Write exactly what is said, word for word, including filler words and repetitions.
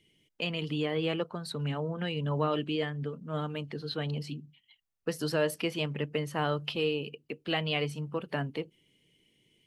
en el día a día lo consume a uno y uno va olvidando nuevamente sus sueños y pues tú sabes que siempre he pensado que planear es importante